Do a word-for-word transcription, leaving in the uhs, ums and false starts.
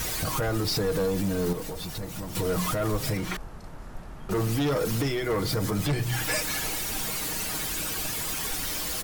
Jag själv ser dig nu och så tänker man på jag själv och tänker. Det är ju då till exempel du.